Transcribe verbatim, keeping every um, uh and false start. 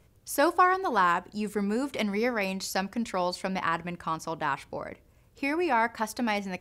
So far in the lab, you've removed and rearranged some controls from the admin console dashboard. Here we are customizing the